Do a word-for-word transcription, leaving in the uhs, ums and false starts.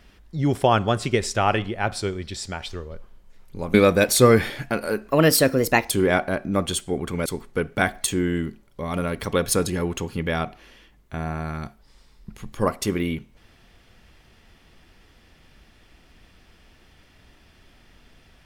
you'll find once you get started, you absolutely just smash through it. Love, love that. So uh, I want to circle this back to our, uh, not just what we're talking about, but back to, well, I don't know, a couple of episodes ago, we were talking about uh, pr- productivity.